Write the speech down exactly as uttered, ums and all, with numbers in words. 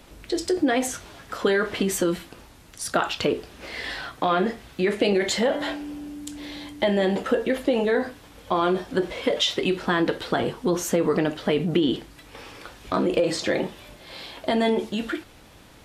just a nice clear piece of Scotch tape on your fingertip, and then put your finger on the pitch that you plan to play. We'll say we're gonna play B on the A string. And then you